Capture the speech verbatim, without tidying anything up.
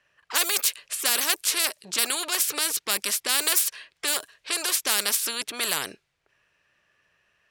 امِچ سرحد چھےٚ جنوٗبس منٛز پٲکِستانس تہٕ ہندوستانس سۭتۍ مِلان۔